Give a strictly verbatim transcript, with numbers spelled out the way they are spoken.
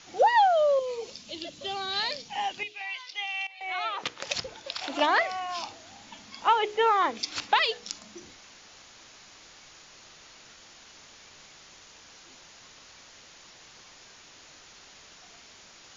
Woo! Is it still on? Happy birthday! Oh. Is it on? Oh, it's still on. Bye!